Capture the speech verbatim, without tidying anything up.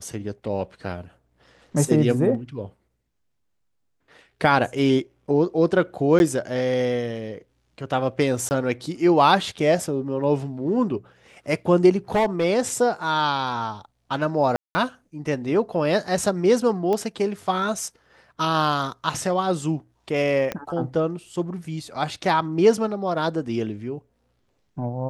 Seria top, cara. Mas você ia Seria dizer? muito bom. Cara, e o- outra coisa é, que eu tava pensando aqui, eu acho que essa do meu novo mundo é quando ele começa a, a namorar, entendeu? Com e- essa mesma moça que ele faz a, a Céu Azul, que é contando sobre o vício. Eu acho que é a mesma namorada dele, viu?